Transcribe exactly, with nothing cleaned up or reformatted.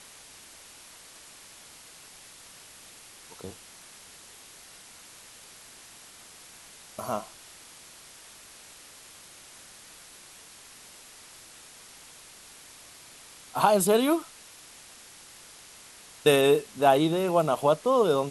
Ok. Ajá. Ajá, ¿en serio? ¿De, de ahí de Guanajuato? ¿De dónde?